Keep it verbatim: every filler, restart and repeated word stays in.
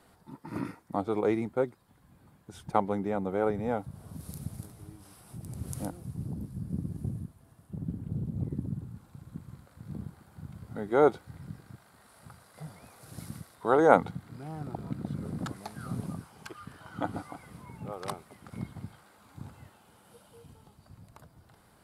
Nice little eating pig. Just tumbling down the valley now. Yeah. Very good. Brilliant. Well done.